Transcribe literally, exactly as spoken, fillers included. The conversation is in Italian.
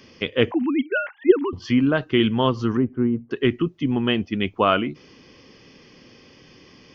e comunicare sia Mozilla che il Moz Retreat e tutti i momenti nei quali